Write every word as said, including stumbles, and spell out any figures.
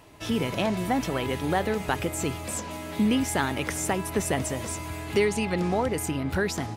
heated and ventilated leather bucket seats. Nissan excites the senses. There's even more to see in person.